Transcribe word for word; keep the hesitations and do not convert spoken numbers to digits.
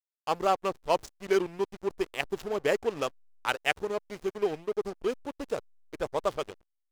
আমরা আপনার সফট স্কিলের উন্নতি করতে এত সময় ব্যয় করলাম, আর এখন আপনি সেগুলো অন্য কোথাও প্রয়োগ করতে চান? এটা হতাশাজনক।